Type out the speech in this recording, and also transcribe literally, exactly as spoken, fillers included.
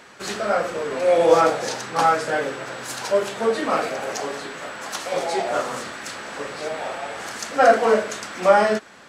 口からそういうこうやって回してあげたらこっちこっち回してあげたらこっちこっちから回してこっちだからこれ前